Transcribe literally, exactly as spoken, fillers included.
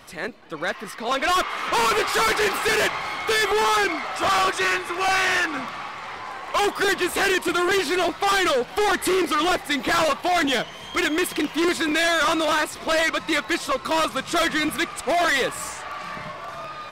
tenth, the ref is calling it off. Oh, the Trojans did it! They've won! Trojans win! Oak Ridge is headed to the regional final. Four teams are left in California. Bit of misconfusion there on the last play, but the official calls the Trojans victorious.